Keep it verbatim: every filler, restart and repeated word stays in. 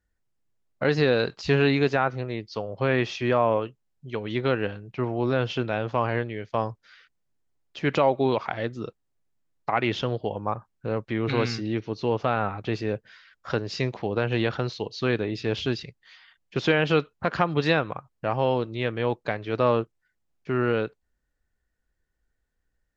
而且其实一个家庭里总会需要有一个人，就是无论是男方还是女方，去照顾孩子，打理生活嘛。呃，比如说嗯洗衣服、做饭啊，这些很辛苦，但是也很琐碎的一些事情。就虽然是他看不见嘛，然后你也没有感觉到，就是